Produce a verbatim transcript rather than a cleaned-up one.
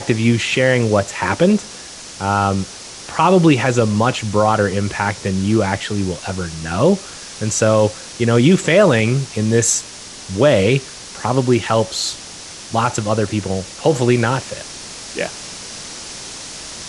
of you sharing what's happened um, probably has a much broader impact than you actually will ever know. And so, you know, you failing in this way probably helps lots of other people hopefully not fail. Yeah.